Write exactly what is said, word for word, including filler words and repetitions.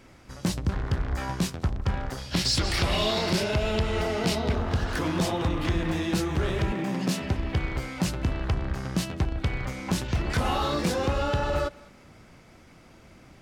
So call girl, come on and give me a ring. Call girl.